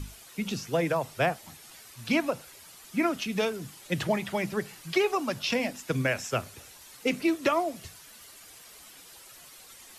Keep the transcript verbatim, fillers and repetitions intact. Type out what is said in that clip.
He just laid off that one. Give a, you know what you do in twenty twenty-three? Give them a chance to mess up. If you don't,